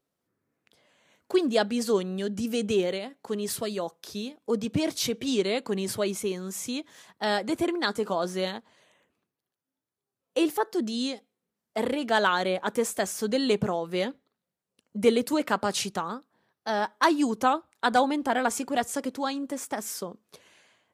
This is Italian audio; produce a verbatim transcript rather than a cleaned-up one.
Quindi ha bisogno di vedere con i suoi occhi o di percepire con i suoi sensi eh, determinate cose. E il fatto di regalare a te stesso delle prove, delle tue capacità, eh, aiuta ad aumentare la sicurezza che tu hai in te stesso.